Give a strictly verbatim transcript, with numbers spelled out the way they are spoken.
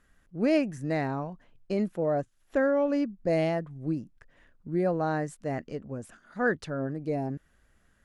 Wiggs, now in for a thoroughly bad week, realized that it was her turn again.